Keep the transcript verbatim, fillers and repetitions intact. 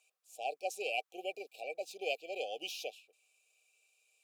সার্কাসে অ্যাক্রোব্যাটের খেলাটা ছিল একেবারে অবিশ্বাস্য।